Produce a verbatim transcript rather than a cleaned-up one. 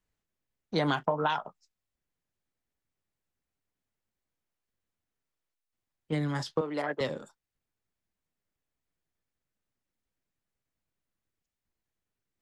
Y es más poblado. Y el más poblado.